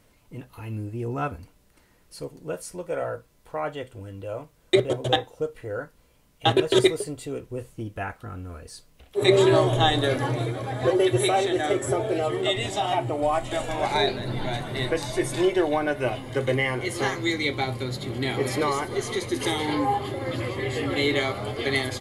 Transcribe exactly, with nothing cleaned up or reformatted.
in iMovie eleven. So let's look at our project window. We have a little clip here, and let's just listen to it with the background noise. Fictional kind of. But they decided to take something out. It is on have to watch the whole island, but it's, but it's neither one of the the bananas. It's not really about those two. No, it's, it's not. Just, it's just its own made up banana.